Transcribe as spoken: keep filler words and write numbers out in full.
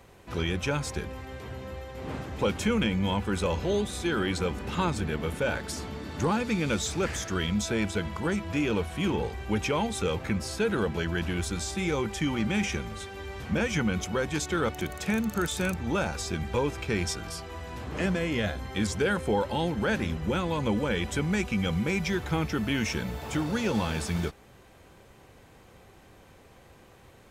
adjusted. Platooning offers a whole series of positive effects. Driving in a slipstream saves a great deal of fuel, which also considerably reduces C O two emissions. Measurements register up to ten percent less in both cases. M A N is therefore already well on the way to making a major contribution to realizing the